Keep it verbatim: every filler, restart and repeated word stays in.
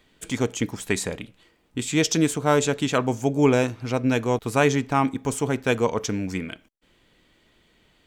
wszystkich odcinków z tej serii. Jeśli jeszcze nie słuchałeś jakiejś albo w ogóle żadnego, to zajrzyj tam i posłuchaj tego, o czym mówimy.